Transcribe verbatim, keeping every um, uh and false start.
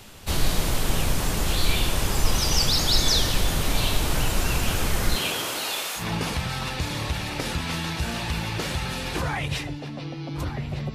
Break!